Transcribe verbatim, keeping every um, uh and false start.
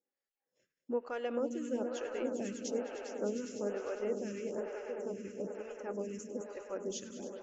مکالمات ضبط شده بچه، دوستان و خانواده برای عدد تبلیغاتی می‌توانست استفاده شود.